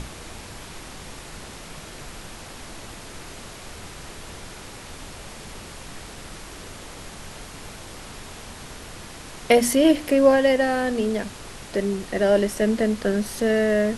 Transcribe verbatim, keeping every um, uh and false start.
Eh, sí, es que igual era niña, ten- era adolescente, entonces